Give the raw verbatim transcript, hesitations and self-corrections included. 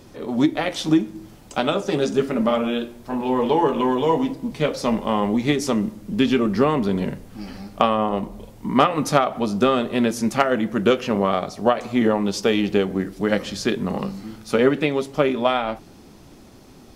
We actually, another thing that's different about it from Lower Lower, Lower Lower, we, we kept some, um, we hid some digital drums in here. Mm-hmm. um, Mountaintop was done in its entirety production-wise right here on the stage that we're, we're actually sitting on. Mm-hmm. So everything was played live.